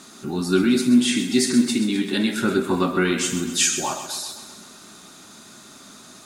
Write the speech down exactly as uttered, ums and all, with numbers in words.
It was the reason she discontinued any further collaboration with Schwartz.